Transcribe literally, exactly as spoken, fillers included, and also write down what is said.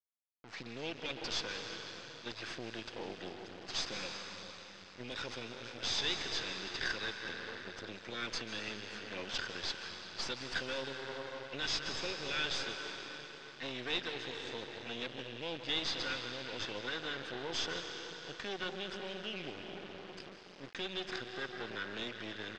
Hoef je nooit bang te zijn dat je voor dit oordeel te staan. Je mag ervan verzekerd zijn dat je gered bent, dat er een plaats in de hemel voor jou is gereserveerd. Is dat niet geweldig? En als je toevallig luistert en je weet over God, en je hebt nog nooit Jezus aangenomen als jouw redder en verlosser, dan kun je dat nu gewoon doen, boy. Je kunt dit gebed met mij meebidden